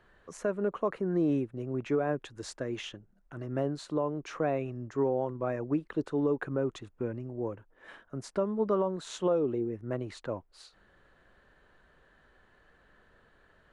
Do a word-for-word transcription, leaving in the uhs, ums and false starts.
At seven o'clock in the evening we drew out of the station, an immense long train drawn by a weak little locomotive burning wood, and stumbled along slowly with many stops.